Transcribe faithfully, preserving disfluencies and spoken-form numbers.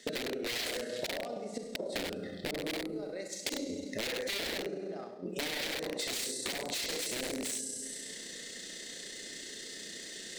All this is possible. When you are resting, resting down in conscious, consciousness,